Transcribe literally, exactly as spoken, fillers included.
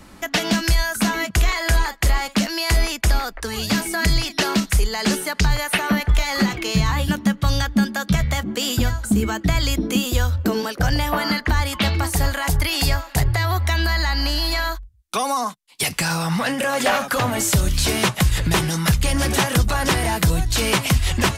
Que tenga miedo, sabe que lo atrae. Que miedito, tú y yo solito. Si la luz se apaga, sabes que es la que hay. No te pongas tanto que te pillo. Si vas de listillo, como el conejo en el party, te paso el rastrillo. Vete buscando el anillo. ¿Cómo? Y acabamos enrollados como el sushi. Menos mal que nuestra ropa no era Gucci. No